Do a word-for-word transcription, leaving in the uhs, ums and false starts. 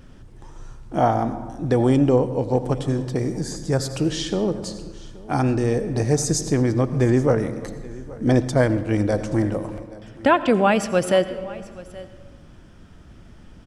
Um, the window of opportunity is just too short, and the, the health system is not delivering many times during that window. Doctor Weiss was said